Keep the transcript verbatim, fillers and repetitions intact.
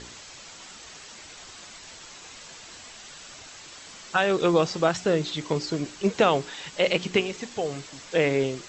Ah, eu, eu gosto bastante de consumir. Então, é, é que tem esse ponto. É,